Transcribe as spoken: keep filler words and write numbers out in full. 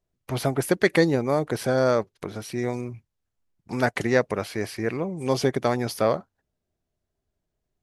pues aunque esté pequeño, ¿no? Aunque sea pues así un, una cría, por así decirlo. No sé qué tamaño estaba.